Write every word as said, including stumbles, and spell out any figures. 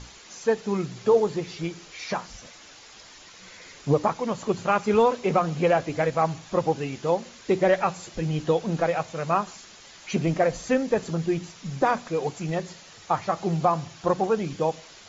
Setul douăzeci și șase. Vă fac cunoscut, fraților, Evanghelia pe care v-am propovăduit-o, pe care ați primit-o, în care ați rămas și prin care sunteți mântuiți dacă o țineți așa cum v-am propovăduit-o